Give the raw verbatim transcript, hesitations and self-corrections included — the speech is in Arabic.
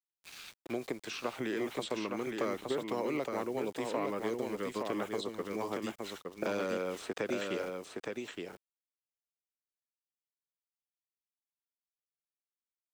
ممكن تشرح لي ايه اللي حصل لما انت كبرت؟ وهقول لك معلومه لطيفه على رياضه من الرياضات اللي احنا ذكرناها دي آه في تاريخي يعني في تاريخي يعني